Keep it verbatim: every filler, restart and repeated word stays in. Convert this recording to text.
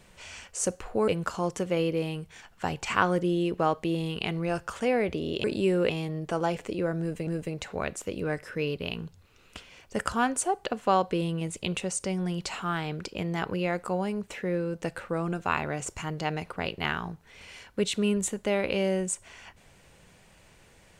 support in cultivating vitality, well-being, and real clarity for you in the life that you are moving, moving towards, that you are creating. The concept of well-being is interestingly timed in that we are going through the coronavirus pandemic right now, which means that there is